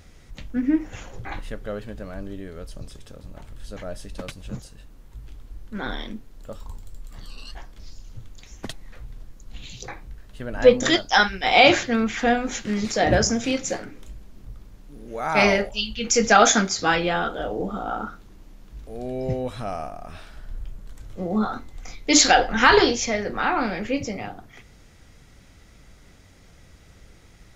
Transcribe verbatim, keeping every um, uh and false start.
Mhm. Ich habe, glaube ich, mit dem einen Video über zwanzigtausend Abrufe. dreißigtausend schätze ich. Nein. Doch. Ich habe in einem Betritt Monat... am elften fünften zweitausendvierzehn. Wow. Äh, den gibt's jetzt auch schon zwei Jahre. Oha. Oha. Oha. Beschreibung. Hallo, ich heiße Mara und bin vierzehn Jahre.